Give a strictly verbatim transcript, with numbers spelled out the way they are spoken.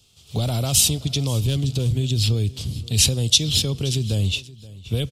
Guarará, cinco de novembro de dois mil e dezoito. Excelentíssimo senhor presidente, veio